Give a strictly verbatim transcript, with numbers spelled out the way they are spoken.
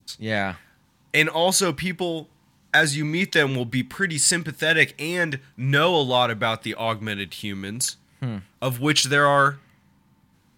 Yeah. And also people, as you meet them, will be pretty sympathetic and know a lot about the augmented humans, hmm. of which there are